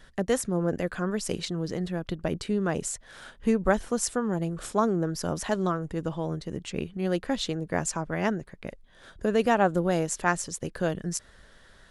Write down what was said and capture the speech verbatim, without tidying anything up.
At this moment their conversation was interrupted by two mice, who, breathless from running, flung themselves headlong through the hole into the tree, nearly crushing the grasshopper and the cricket, though they got out of the way as fast as they could, and